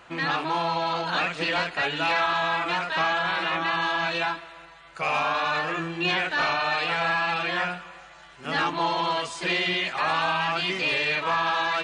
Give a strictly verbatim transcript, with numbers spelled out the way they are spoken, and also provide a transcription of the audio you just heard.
नमो अखिल कल्याण कारणाय कारुण्यकायाय नमो Shri आदिदेवाय।